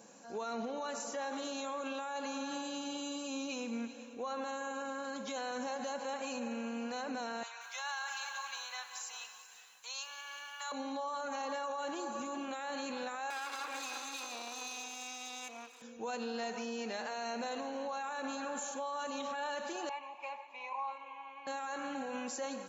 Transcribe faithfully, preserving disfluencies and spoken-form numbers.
وهو السميع العليم ومن جاهد فإنما يجاهد لنفسه إن الله لغني عن العالمين والذين آمنوا وعملوا الصالحات لنكفرن عنهم سيئاتهم